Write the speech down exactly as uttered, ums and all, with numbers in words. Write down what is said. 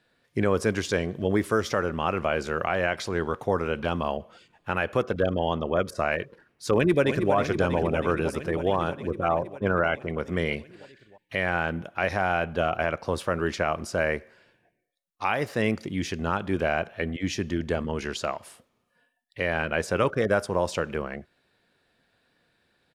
You know, it's interesting. When we first started ModAdvisor, I actually recorded a demo and I put the demo on the website. So anybody could watch a demo whenever it is that they want without interacting with me. And I had uh, I had a close friend reach out and say, I think that you should not do that and you should do demos yourself. And I said, okay, that's what I'll start doing.